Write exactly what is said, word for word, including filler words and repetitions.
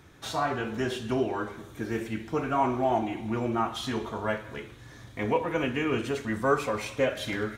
Side of this door, because if you put it on wrong, it will not seal correctly. And what we're going to do is just reverse our steps here.